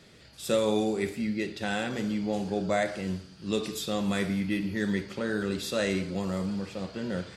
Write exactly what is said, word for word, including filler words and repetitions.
So if you get time and you want to go back and look at some, maybe you didn't hear me clearly say one of them or something, or